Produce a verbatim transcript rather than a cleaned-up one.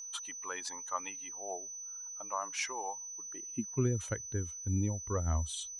plays in Carnegie Hall, and I'm sure would be equally effective in the Opera House.